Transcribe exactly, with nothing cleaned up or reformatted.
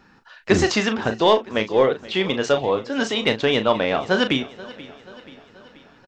可是其实很多美国居民的生活真的是一点尊严都没有，甚至比